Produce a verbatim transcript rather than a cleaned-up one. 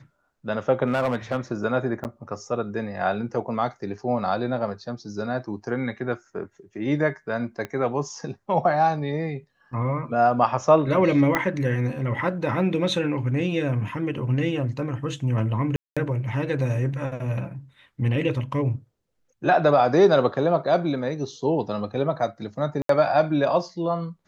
ده انا فاكر نغمة شمس الزناتي دي كانت مكسرة الدنيا، يعني انت يكون معاك تليفون عليه نغمة شمس الزناتي وترن كده في, في, في ايدك، ده انت كده بص اللي هو يعني ايه. اه. ما ما لو لما حصلش. واحد يعني لو حد عنده مثلا أغنية، محمد أغنية لتامر حسني ولا عمرو دياب ولا حاجة، ده هيبقى من عيلة القوم. لا ده بعدين، انا بكلمك قبل ما يجي الصوت، انا بكلمك على التليفونات اللي هي بقى قبل اصلا